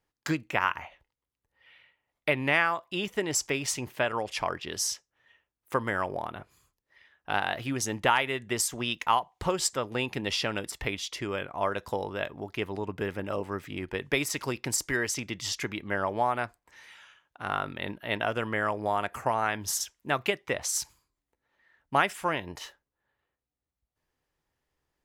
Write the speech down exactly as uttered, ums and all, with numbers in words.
good guy. And now Ethan is facing federal charges for marijuana. Uh, he was indicted this week. I'll post a link in the show notes page to an article that will give a little bit of an overview, but basically conspiracy to distribute marijuana um, and, and other marijuana crimes. Now get this. My friend